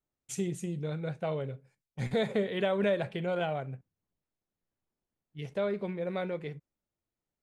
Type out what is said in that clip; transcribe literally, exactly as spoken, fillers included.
Sí, sí, no, no está bueno. Era una de las que no daban. Y estaba ahí con mi hermano que